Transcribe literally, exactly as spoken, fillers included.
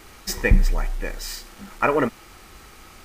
things like this. I don't want to